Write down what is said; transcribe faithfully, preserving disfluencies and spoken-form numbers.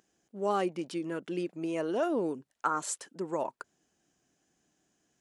"Why did you not leave me alone?" asked the rock.